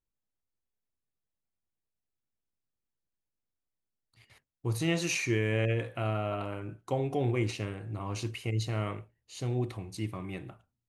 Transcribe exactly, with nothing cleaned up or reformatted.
我之前是学呃公共卫生，然后是偏向生物统计方面的。